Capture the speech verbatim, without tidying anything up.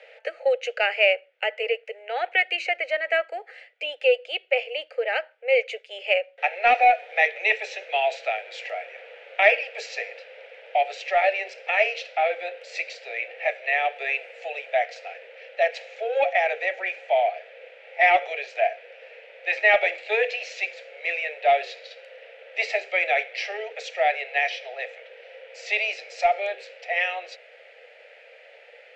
हो चुका है। अतिरिक्त नौ प्रतिशत जनता को टीके की पहली खुराक मिल चुकी है। Another magnificent milestone, Australia. eighty percent of Australians aged over sixteen have now been fully vaccinated. That's four out of every five. How good is that? There's now been thirty-six million doses. This has been a true Australian national effort. Cities and suburbs, towns,